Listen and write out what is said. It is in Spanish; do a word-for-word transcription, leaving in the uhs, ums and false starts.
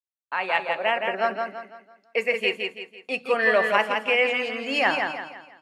Ay, a cobrar, perdón. Es decir, y con lo fácil que es hoy en día